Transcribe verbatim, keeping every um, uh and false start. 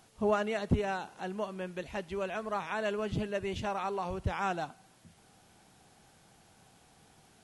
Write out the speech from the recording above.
هو أن يأتي المؤمن بالحج والعمرة على الوجه الذي شرع الله تعالى،